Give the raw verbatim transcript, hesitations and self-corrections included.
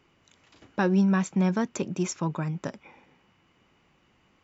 but we must never take this for granted.